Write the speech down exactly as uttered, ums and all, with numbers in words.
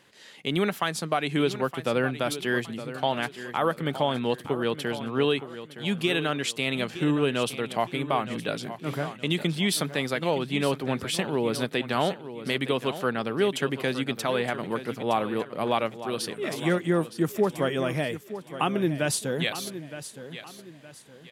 and you want to find somebody who has worked with other investors, and you can call them. I recommend calling multiple realtors, and really, you get an understanding of who really knows what they're talking about and who doesn't. Okay. And you can use some things like, oh, do you know what the one percent rule is? And if they don't, maybe go look for another realtor, because you can tell they haven't worked with a lot of real, a lot of real estate investors. Yeah, you're, you're, you're forthright. You're like, hey, I'm an investor. Yes. I'm an investor. Yes.